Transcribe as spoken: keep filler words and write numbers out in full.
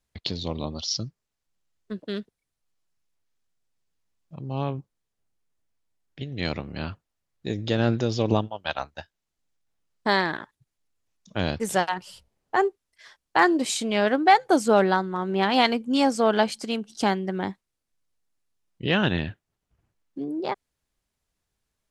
Belki zorlanırsın. Hı hı. Ama bilmiyorum ya. E, Genelde zorlanmam herhalde. Ha, Evet. güzel. Ben ben düşünüyorum. Ben de zorlanmam ya. Yani niye zorlaştırayım ki kendime? Yani Ya,